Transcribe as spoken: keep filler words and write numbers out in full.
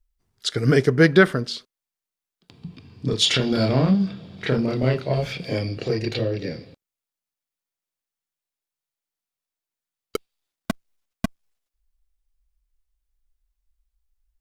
It's going to make a big difference. Let's turn that on, turn my mic off, and play guitar again.